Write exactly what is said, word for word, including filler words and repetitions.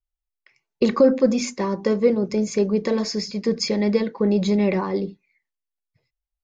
Il colpo di stato è avvenuto in seguito alla sostituzione di alcuni generali.